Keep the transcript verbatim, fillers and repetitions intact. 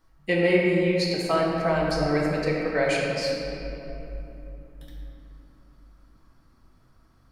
It may be used to find primes in arithmetic progressions.